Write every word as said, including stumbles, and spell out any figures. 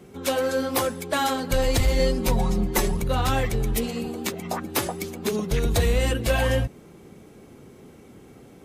புது வேர்கள்